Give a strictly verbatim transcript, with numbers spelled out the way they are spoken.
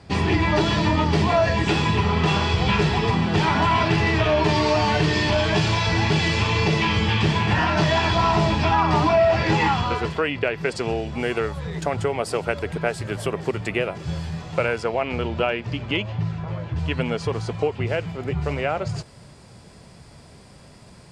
As a three-day festival, neither Tonch or myself had the capacity to sort of put it together. But as a one little day big gig, given the sort of support we had from the, from the artists,